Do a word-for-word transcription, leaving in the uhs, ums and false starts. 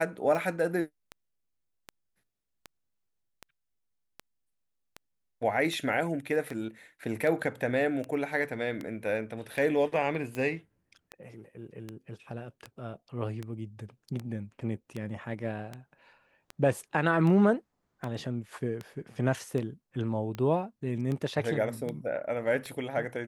حد ولا حد قادر، وعايش معاهم كده في ال... في الكوكب تمام وكل حاجة تمام. انت انت متخيل الوضع عامل ازاي؟ ال- ال- ال- الحلقة بتبقى رهيبة جدا جدا، كانت يعني حاجة. بس أنا عموما علشان في في, في نفس ال- الموضوع، لأن أنت شكلك. هترجع نفس المبدأ، انا ما بعتش كل حاجة تاني.